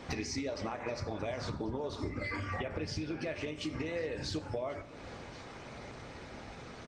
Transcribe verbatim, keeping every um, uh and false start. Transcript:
Entre si, as máquinas conversam conosco e é preciso que a gente dê suporte.